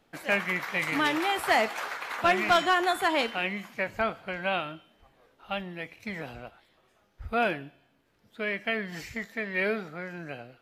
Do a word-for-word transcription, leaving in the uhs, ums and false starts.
मान्य साहेब, पण बघा ना साहेब, आणि त्याचा परिणाम हा नक्की झाला, पण तो एका विशिष्ट लेवलपर्यंत झाला.